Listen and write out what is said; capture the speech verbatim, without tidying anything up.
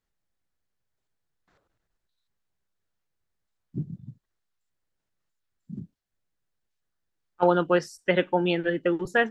Ah, bueno, pues te recomiendo, si te gusta